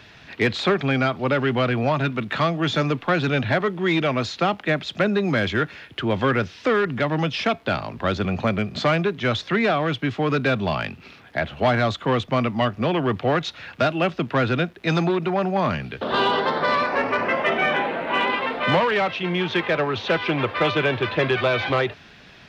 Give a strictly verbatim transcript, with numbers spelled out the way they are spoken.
It's certainly not what everybody wanted, but Congress and the president have agreed on a stopgap spending measure to avert a third government shutdown. President Clinton signed it just three hours before the deadline. As White House correspondent Mark Nola reports, that left the president in the mood to unwind. Mariachi music at a reception the president attended last night